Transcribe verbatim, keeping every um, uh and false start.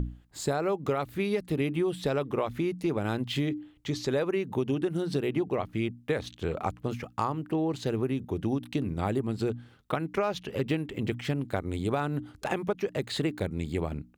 سیالوگرافی، یَتھ ریڈیو سیالوگرافی تہِ وَنان چھِ، چھِ سلایوری غدودن ہٕنٛز ریڈیوگرافی ٹیسٹ۔ اَتھ منٛز چھُ عام طور سلایوری غدود کہِ نالہِ منٛز کنٹراسٹ ایجنٹ انجیکشن کرنہٕ یِوان تہٕ اَمہِ پتہٕ چھُ ایکس رے کرنہٕ یِوان۔